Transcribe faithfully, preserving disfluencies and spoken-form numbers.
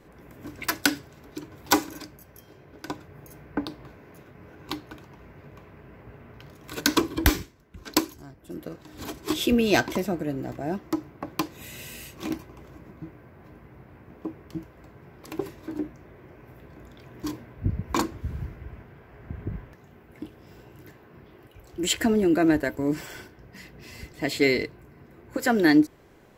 아, 좀 더 힘이 약해서 그랬나봐요. 무식하면 용감하다고. 사실 호접난